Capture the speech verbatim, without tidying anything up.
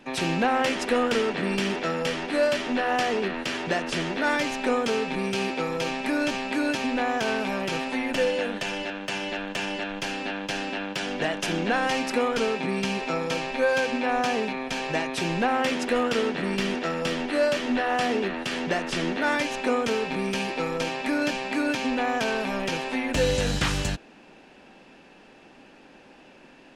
Tonight's gonna be a good night. That tonight's gonna be a good, good night. I feel it. That tonight's gonna be a good night. That tonight's gonna be a good night. That tonight's gonna be a good, good night. I feel it.